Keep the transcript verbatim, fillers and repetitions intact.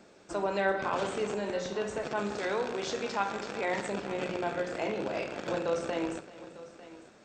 So when there are policies and initiatives that come through, we should be talking to parents and community members anyway when those things